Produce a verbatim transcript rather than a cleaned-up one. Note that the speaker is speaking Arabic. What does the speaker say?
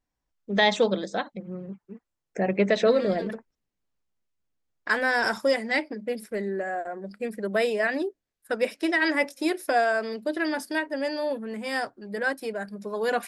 ده شغل صح يعني؟ تارجتها شغل ولا؟ مم. انا اخويا هناك مقيم في ال- مقيم في دبي يعني، فبيحكي لي عنها كتير، فمن كتر ما سمعت منه ان هي دلوقتي بقت متطورة